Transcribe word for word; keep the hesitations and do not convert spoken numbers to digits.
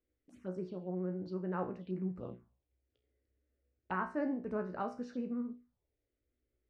Versicherungen so genau unter die Lupe. BaFin bedeutet ausgeschrieben